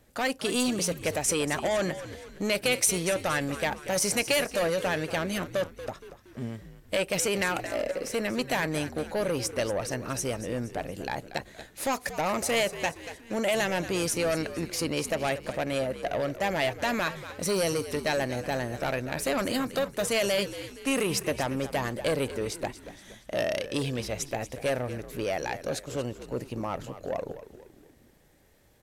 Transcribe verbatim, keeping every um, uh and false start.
Kaikki ihmiset, ketä siinä on, ne keksii jotain, mikä, tai siis ne kertoo jotain, mikä on ihan totta. Mm. Eikä siinä, siinä mitään niin kuin koristelua sen asian ympärillä. Että fakta on se, että mun elämänbiisi on yksi niistä vaikkapa niin, että on tämä ja tämä, ja siihen liittyy tällainen ja tällainen tarina. Ja se on ihan totta, siellä ei tiristetä mitään erityistä äh, ihmisestä, että kerron nyt vielä, että olisiko sun nyt kuitenkin Marsu kuollut.